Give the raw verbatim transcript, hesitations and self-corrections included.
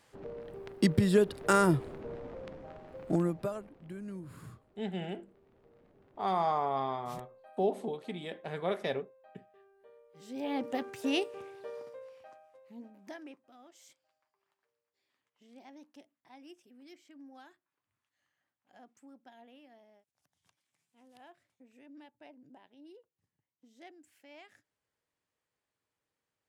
Épisode un. On ne parle de nous. Uhum. Ah, fofo, eu queria. Agora eu quero. J'ai un papier dans mes poches. J'ai avec Alice qui est venue chez moi euh, pour parler. Euh... Alors, je m'appelle Marie. J'aime faire